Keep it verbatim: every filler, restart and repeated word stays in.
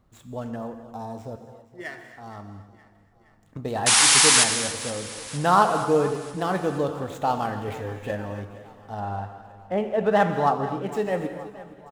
OneNote as a yeah. Um, but yeah, it's a good Natalie episode. Not a good, not a good look for Stoudemire and Disher generally. Uh, and but that happens a lot. Where it's in every.